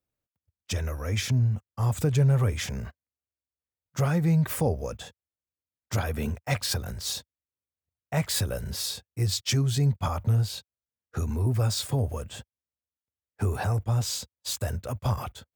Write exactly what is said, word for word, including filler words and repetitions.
Generation after generation. Driving forward. Driving excellence. Excellence is choosing partners who move us forward, who help us stand apart.